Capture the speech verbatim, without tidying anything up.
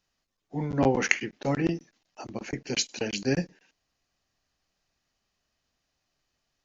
Un nou escriptori amb efectes tres D